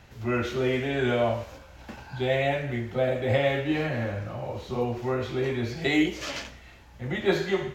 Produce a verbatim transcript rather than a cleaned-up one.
First Lady uh, Jan, be glad to have you, and also First Lady Hayes. And we just give